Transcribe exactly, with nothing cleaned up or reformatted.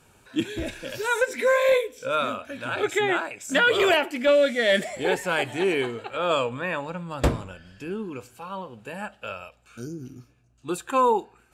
Yes. That was great. Oh, nice, okay. nice. Now oh. you have to go again. Yes, I do. Oh, man, what am I going to do to follow that up? Ooh. Let's go.